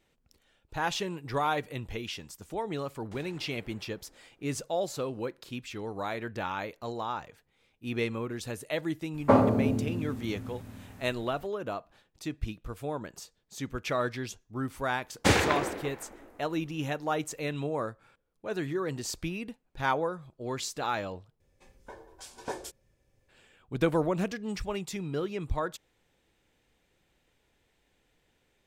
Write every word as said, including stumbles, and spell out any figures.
Passion, drive, and patience. The formula for winning championships is also what keeps your ride or die alive. eBay Motors has everything you need to maintain your vehicle and level it up to peak performance. Superchargers, roof racks, exhaust kits, L E D headlights, and more. Whether you're into speed, power, or style. With over one hundred twenty-two million parts,